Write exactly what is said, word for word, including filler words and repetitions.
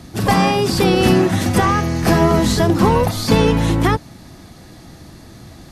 飞行，大口深呼吸。